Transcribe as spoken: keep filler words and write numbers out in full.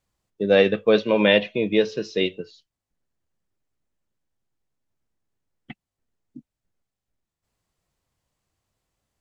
E daí depois meu médico envia as receitas.